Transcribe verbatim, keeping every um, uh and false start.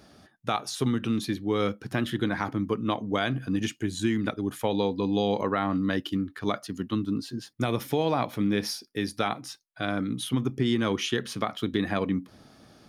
that some redundancies were potentially going to happen, but not when, and they just presumed that they would follow the law around making collective redundancies. Now, the fallout from this is that um, some of the P and O ships have actually been held in